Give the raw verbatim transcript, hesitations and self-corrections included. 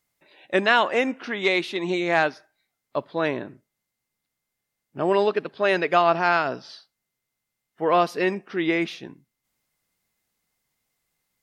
And now in creation, He has a plan. And I want to look at the plan that God has for us in creation.